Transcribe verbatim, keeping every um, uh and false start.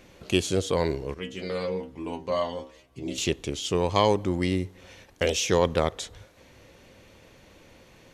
Cases on regional, global initiatives. So how do we ensure that